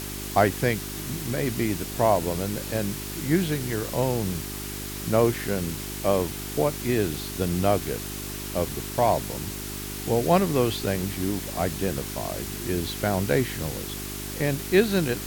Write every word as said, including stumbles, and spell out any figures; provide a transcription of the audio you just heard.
I think may be the problem, and, and using your own notion of what is the nugget of the problem. Well, one of those things you've identified is foundationalism. And isn't it